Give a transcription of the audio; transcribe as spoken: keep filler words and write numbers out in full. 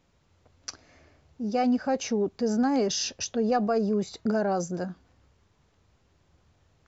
Я не хочу, ты знаешь, что я боюсь гораздо.